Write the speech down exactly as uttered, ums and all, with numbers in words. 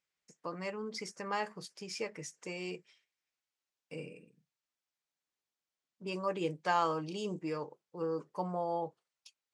poner un sistema de justicia que esté eh, bien orientado, limpio, uh, como